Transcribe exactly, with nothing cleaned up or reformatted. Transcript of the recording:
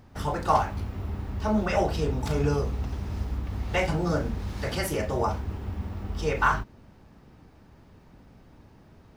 เขาไปก่อนถ้ามึงไม่โอเคมึงค่อยเลิกได้ทั้งเงินแต่แค่เสียตัวโอเคปะ